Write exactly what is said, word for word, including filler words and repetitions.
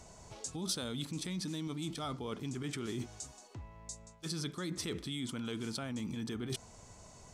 Also, you can change the name of each artboard individually. This is a great tip to use when logo designing in Adobe Illustrator.